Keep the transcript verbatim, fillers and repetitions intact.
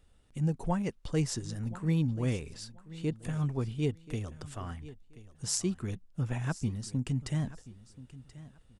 In the quiet places and the green ways, she had found what he had failed to find, the secret of happiness and content.